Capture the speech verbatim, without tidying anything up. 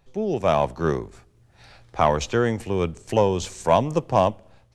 spool valve groove. Power steering fluid flows from the pump